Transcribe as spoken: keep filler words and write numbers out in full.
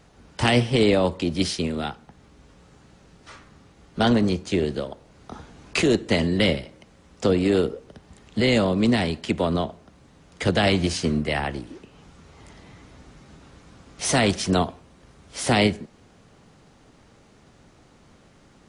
太平洋沖地震はマグニチュード きゅうてんゼロ という例を見ない規模の巨大地震であり、被災地の被災